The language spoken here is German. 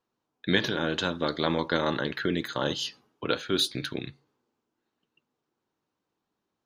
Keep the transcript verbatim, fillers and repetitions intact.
Im Mittelalter war Glamorgan ein Königreich oder Fürstentum.